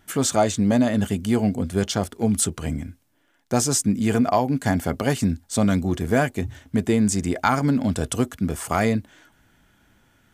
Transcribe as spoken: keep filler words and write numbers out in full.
einflussreichen Männer in Regierung und Wirtschaft umzubringen. Das ist in ihren Augen kein Verbrechen, sondern gute Werke, mit denen sie die Armen, Unterdrückten befreien